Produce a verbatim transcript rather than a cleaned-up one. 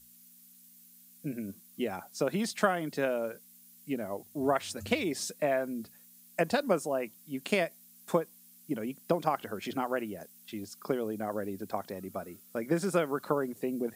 Mm-hmm. Yeah. So he's trying to, you know, rush the case, and and Tenma's like, you can't put, you know, you don't talk to her. She's not ready yet. She's clearly not ready to talk to anybody. Like, this is a recurring thing with